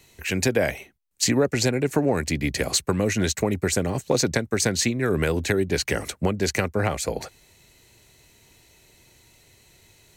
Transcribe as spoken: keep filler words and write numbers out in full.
today. See representative for warranty details. Promotion is twenty percent off plus a ten percent senior or military discount. One discount per household.